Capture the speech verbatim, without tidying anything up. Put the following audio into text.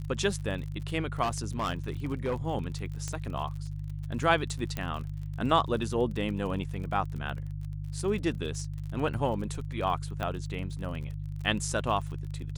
But just then it came across his mind that he would go home and take the second ox, and drive it to the town, and not let his old dame know anything about the matter. So he did this, and went home and took the ox without his dame's knowing it, and set off with it to the